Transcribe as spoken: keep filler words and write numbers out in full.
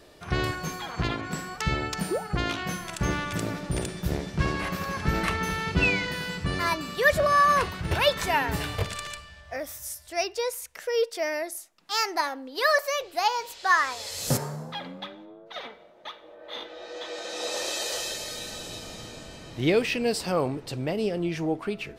Unusual creature. Earth's strangest creatures and the music they inspire. The ocean is home to many unusual creatures.